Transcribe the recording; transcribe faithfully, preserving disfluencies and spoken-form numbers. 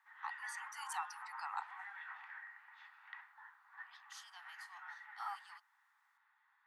韩流行最讲究这个了。是的，没错，呃，有。